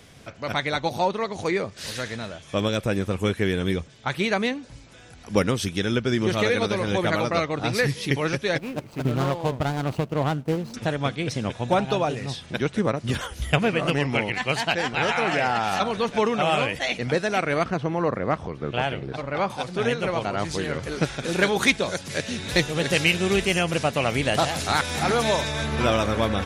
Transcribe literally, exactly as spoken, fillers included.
Para que la coja otro, la cojo yo. O sea que nada. Juanma Castaño, hasta el jueves que viene, amigo. ¿Aquí también? Bueno, si quieres le pedimos a la que nos dejen el camarote. A comprar el Corte Inglés, si por eso estoy aquí. Si no nos compran a nosotros antes, estaremos aquí. Si nos ¿Cuánto vales? No. Yo estoy barato. Yo, yo me vendo por cualquier cosa. Nosotros ya... Estamos dos por uno, ¿no? En vez de las rebajas, somos los rebajos del Corte Inglés. Los rebajos. Tú eres el rebajo, sí, señor. El, el rebujito. Tú veinte mil duro y tiene hombre para toda la vida ya. Hasta luego. Un abrazo, Juanma.